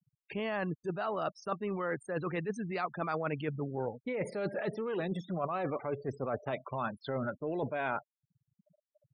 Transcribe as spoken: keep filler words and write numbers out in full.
can develop something where it says, okay, this is the outcome I want to give the world? Yeah, so it's, it's a really interesting one. I have a process that I take clients through, and it's all about